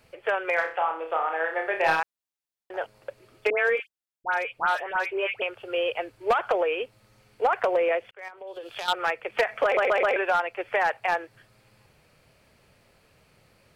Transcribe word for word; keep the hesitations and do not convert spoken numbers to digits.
its own marathon was on. I remember that. And very, my, uh, an idea came to me, and luckily, luckily, I scrambled and found my cassette player, played it on a cassette, and